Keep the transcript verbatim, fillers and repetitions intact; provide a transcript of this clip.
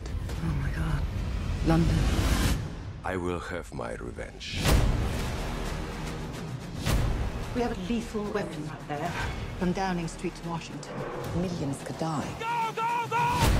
Oh my God. London. I will have my revenge. We have a lethal weapon right there. From Downing Street to Washington. Millions could die. Go, go, go!